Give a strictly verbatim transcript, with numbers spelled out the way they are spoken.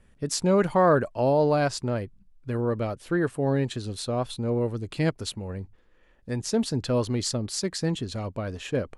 It snowed hard all last night. There were about three or four inches of soft snow over the camp this morning, and Simpson tells me some six inches out by the ship.